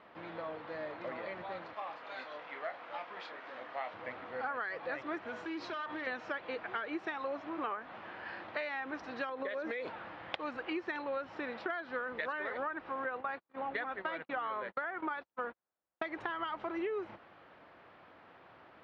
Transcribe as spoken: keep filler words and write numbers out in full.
You know that, you oh, know, yeah. anything's possible. So you're right. I appreciate that. No problem. Thank you very much. All right, that's Mister C Sharp here in uh, East Saint Louis, Illinois. And Mister Joe Lewis. That's me. Who is the East Saint Louis City Treasurer, running, running for real life. We want to thank y'all very much for taking time out for the youth.